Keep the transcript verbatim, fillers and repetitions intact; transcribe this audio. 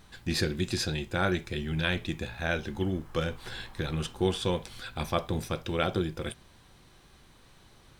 di servizi sanitari che United Health Group, che l'anno scorso ha fatto un fatturato di